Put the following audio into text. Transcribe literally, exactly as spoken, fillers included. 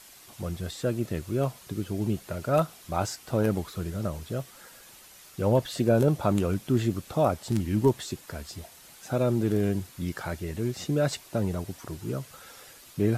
먼저 시작이 되고요. 그리고 조금 있다가 마스터의 목소리가 나오죠. 영업시간은 밤 열두 시부터 아침 일곱 시까지. 사람들은 이 가게를 심야식당이라고 부르고요. 매일